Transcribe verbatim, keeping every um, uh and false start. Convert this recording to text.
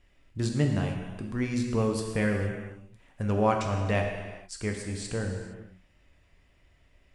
It is midnight, the breeze blows fairly, and the watch on deck scarcely stir.